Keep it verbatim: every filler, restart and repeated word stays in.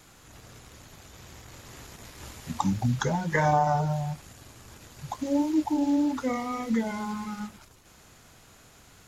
Goo goo gaga. Goo goo gaga.